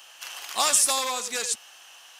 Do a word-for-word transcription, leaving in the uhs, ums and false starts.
Asla vazgeç.